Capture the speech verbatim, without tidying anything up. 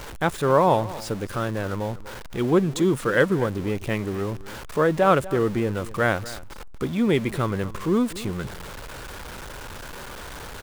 "After all," said the kind animal, "it wouldn't do for everyone to be a kangaroo, for I doubt if there would be enough grass. But you may become an improved human."